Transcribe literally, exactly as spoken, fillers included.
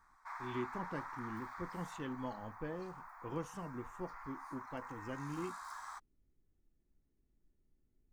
Les tentacules, potentiellement en paire, ressemblent fort peu aux pattes annelées